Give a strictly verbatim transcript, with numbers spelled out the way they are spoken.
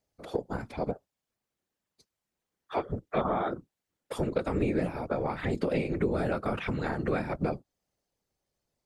ผมอะพอแบบครับเอ่อผมก็ต้องมีเวลาแบบว่าให้ตัวเองด้วยแล้วก็ทำงานด้วยครับแบบ